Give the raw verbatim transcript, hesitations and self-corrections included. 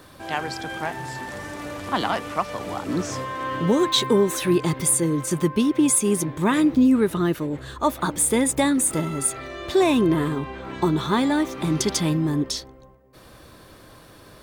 Aristocrats. I like proper ones. Watch all three episodes of the B B C's brand new revival of Upstairs Downstairs, playing now on High Life Entertainment.